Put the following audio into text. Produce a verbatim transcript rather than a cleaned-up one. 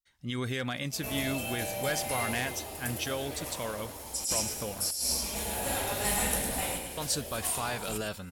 and you will hear my interview with Wes Barnett and Joel Totoro from Thorn. Sponsored by five eleven.